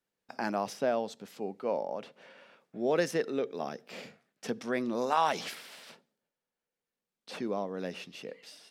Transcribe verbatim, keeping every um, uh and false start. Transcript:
and ourselves before God, what does it look like to bring life to our relationships,